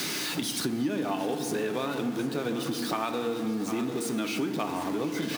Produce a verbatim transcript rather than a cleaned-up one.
Ich trainiere ja auch selber im Winter, wenn ich nicht gerade einen Sehnenriss in der Schulter habe.